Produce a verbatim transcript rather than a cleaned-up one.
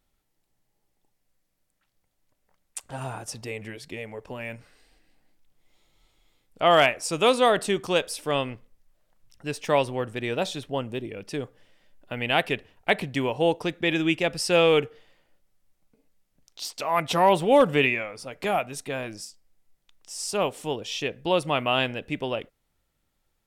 Ah, it's a dangerous game we're playing. All right, so those are our two clips from this Charles Ward video. That's just one video, too. I mean, I could I could do a whole Clickbait of the Week episode just on Charles Ward videos. Like, God, this guy's so full of shit. Blows my mind that people like